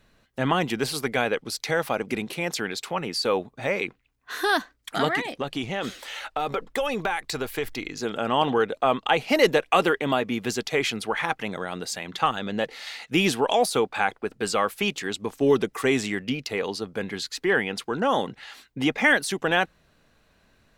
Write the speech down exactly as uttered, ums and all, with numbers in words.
And mind you, this is the guy that was terrified of getting cancer in his twenties. So, hey, huh. lucky, right. lucky him. Uh, but going back to the fifties and, and onward, um, I hinted that other M I B visitations were happening around the same time and that these were also packed with bizarre features before the crazier details of Bender's experience were known. The apparent supernatural